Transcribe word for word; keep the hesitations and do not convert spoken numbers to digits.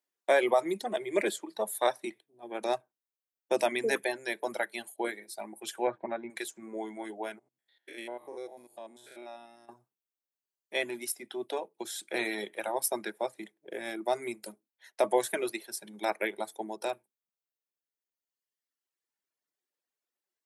El bádminton a mí me resulta fácil, la verdad. Pero también sí. Depende contra quién juegues. A lo mejor si juegas con alguien que es muy, muy bueno. Yo me acuerdo cuando jugábamos en, la... en el instituto, pues eh, era bastante fácil el bádminton. Tampoco es que nos dijesen las reglas como tal.